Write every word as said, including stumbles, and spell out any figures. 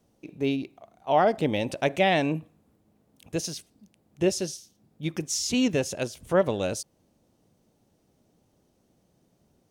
the argument, again, this is, this is, you could see this as frivolous.